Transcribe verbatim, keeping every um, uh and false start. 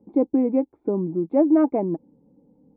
आजचे पिळगेक समजुचेंच ना केन्ना.